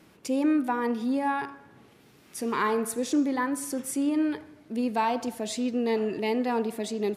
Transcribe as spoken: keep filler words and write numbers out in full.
Themen waren hier zum einen Zwischenbilanz zu ziehen, wie weit die verschiedenen Länder und die verschiedenen